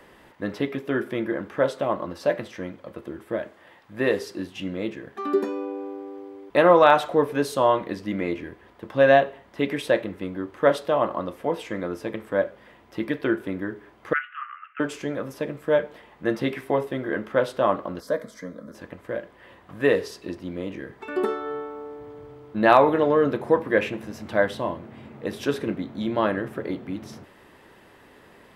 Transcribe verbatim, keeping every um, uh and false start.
Then take your third finger and press down on the second string of the third fret. This is G major. And our last chord for this song is D major. To play that, take your second finger, press down on the fourth string of the second fret, take your third finger, press down on the third string of the second fret, and then take your fourth finger and press down on the second string of the second fret. This is D major. Now we're going to learn the chord progression for this entire song. It's just going to be E minor for eight beats,